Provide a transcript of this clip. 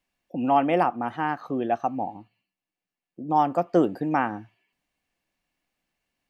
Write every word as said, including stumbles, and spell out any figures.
ผมนอนไม่หลับมาห้าคืนแล้วครับหมอ นอนก็ตื่นขึ้นมา